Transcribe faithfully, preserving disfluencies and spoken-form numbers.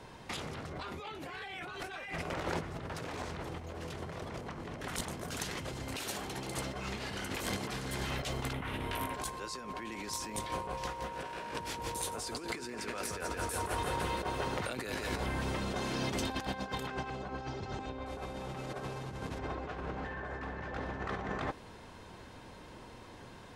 放开！放开！Das ist ja ein billiges Ding. Hast du gut gesehen, Sebastian? Danke.